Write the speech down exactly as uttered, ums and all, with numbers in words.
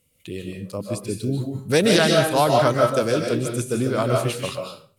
stehen. Und da bist ja du, wenn ich einen fragen kann auf der Welt, dann ist das der liebe Arno Fischbacher.